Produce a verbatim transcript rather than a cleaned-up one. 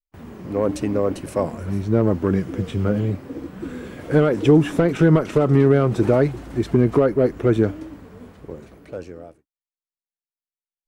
nineteen ninety-five. And he's another brilliant pigeon, mate, isn't he? Anyway, George, thanks very much for having me around today. It's been a great, great pleasure. Well, it's a pleasure having you.